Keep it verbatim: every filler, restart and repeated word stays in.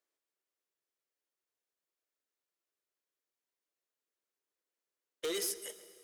Eles